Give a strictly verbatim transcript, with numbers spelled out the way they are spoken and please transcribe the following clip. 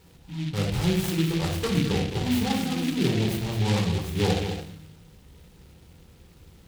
排水とか人々を本当にそういうふうに思う単語なんですよ。